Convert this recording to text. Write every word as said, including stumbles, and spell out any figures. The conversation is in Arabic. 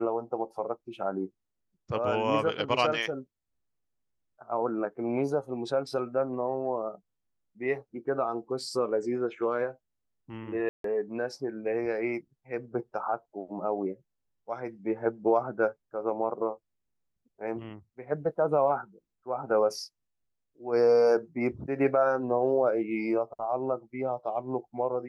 لو انت ما اتفرجتش عليه. طب هو فالميزة في عبارة عن ايه؟ المسلسل هقول لك الميزة في المسلسل ده ان هو بيحكي كده عن قصة لذيذة شوية مم. للناس اللي هي ايه بتحب التحكم قوي. واحد بيحب واحدة كذا مرة، فاهم؟ مم. بيحب كذا واحدة مش واحدة بس، وبيبتدي بقى ان هو يتعلق بيها تعلق مرضي